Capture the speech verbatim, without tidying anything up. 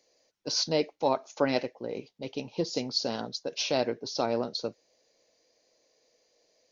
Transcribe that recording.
The snake fought frantically, making hissing sounds that shattered the silence of